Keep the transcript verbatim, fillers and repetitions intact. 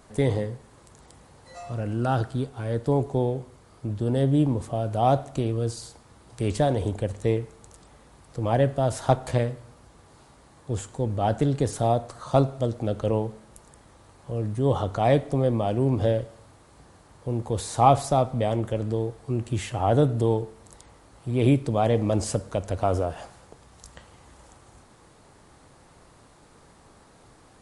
हैं और अल्लाह की आयतों को दुनियावी मफादात के एवज़ बेचा नहीं करते, तुम्हारे पास हक़ है, उसको बातिल के साथ खल्त बल्त न करो और जो हक़ाइक़ तुम्हें मालूम है उनको साफ साफ बयान कर दो, उनकी शहादत दो, यही तुम्हारे मनसब का तकाज़ा है।